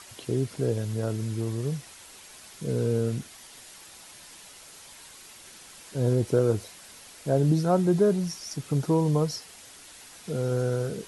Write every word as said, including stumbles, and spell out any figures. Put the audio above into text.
keyifle yani yardımcı olurum. Ee, evet evet. Yani biz hallederiz, sıkıntı olmaz. Ee,